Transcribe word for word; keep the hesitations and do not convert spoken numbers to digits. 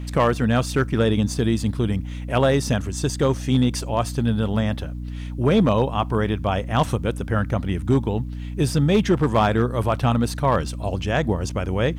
Cars are now circulating in cities including L A, San Francisco, Phoenix, Austin, and Atlanta. Waymo, operated by Alphabet, the parent company of Google, is the major provider of autonomous cars, all Jaguars, by the way,